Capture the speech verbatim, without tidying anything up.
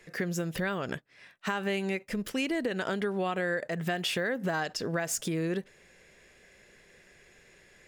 Crimson Throne, having completed an underwater adventure that rescued